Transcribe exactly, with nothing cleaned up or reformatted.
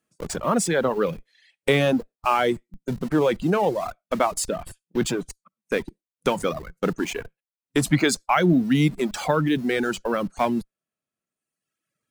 books. And honestly, I don't really. And I, but people are like, you know a lot about stuff, which is, thank you. Don't feel that way, but appreciate it. It's because I will read in targeted manners around problems